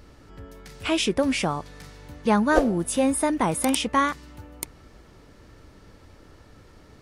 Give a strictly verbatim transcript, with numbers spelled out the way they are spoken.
开始动手，两万五千三百三十八。